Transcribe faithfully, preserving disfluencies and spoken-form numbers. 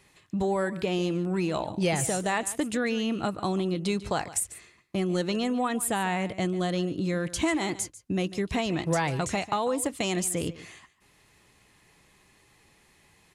board game real. Yes. So that's the dream of owning a duplex and living in one side and letting your tenant make your payment. Right. Okay. Always a fantasy.